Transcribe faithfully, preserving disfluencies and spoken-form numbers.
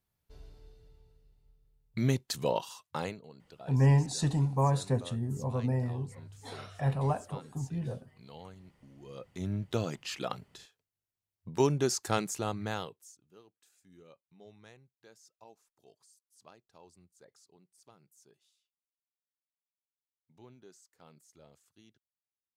Mittwoch, einunddreißigster A man sitting by a statue of a man at a laptop computer. neun Uhr in Deutschland. Bundeskanzler Merz wirbt für Moment des Aufbruchs zweitausendsechsundzwanzig. Bundeskanzler Friedrich